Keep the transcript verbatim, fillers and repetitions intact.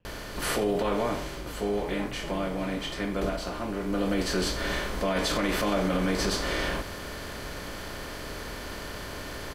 Four by one, four inch by one inch timber, that's one hundred millimetres by twenty-five millimetres.